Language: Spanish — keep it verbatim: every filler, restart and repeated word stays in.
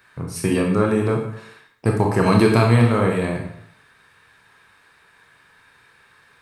Siguiendo el hilo de Pokémon, yo también lo veía.